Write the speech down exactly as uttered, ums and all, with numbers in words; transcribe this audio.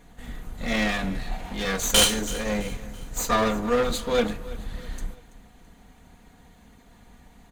And yes, that is a solid rosewood